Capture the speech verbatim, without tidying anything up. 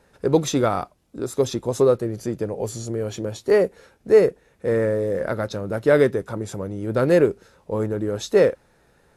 牧師が少し子育てについてのお勧めをしまして、で、えー、赤ちゃんを抱き上げて神様に委ねるお祈りをして、